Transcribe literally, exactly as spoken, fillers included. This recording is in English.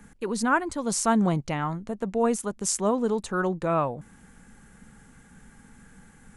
It was not until the sun went down that the boys let the slow little turtle go.